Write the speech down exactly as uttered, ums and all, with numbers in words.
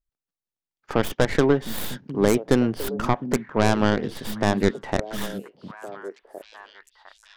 For specialists, Layton's Coptic grammar is a standard text.